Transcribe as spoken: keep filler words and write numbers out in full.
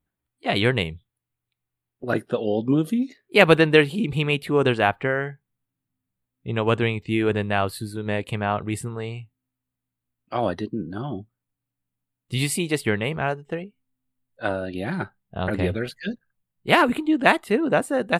Yeah, Your Name. Like the old movie? Yeah, but then there he he made two others after. You know, Wuthering With You, and then now Suzume came out recently. Oh, I didn't know. Did you see just Your Name out of the three? Uh, yeah. Okay. Are the others good? Yeah, we can do that too. That's a that's